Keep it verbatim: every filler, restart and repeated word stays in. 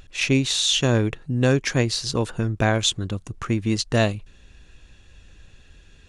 She showed no traces of her embarrassment of the previous day.